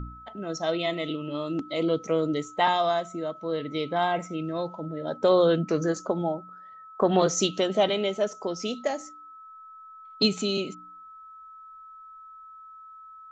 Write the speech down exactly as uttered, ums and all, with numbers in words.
no sabían el uno, el otro dónde estaba, si iba a poder llegar, si no, cómo iba todo. Entonces como, como sí pensar en esas cositas y sí